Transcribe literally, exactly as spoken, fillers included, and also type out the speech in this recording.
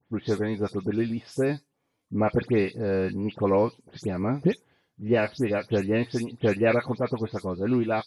lui si è organizzato delle liste, ma perché eh, Niccolò si chiama? Sì. Gli ha spiegato, cioè gli ha, insegn- cioè gli ha raccontato questa cosa e lui l'ha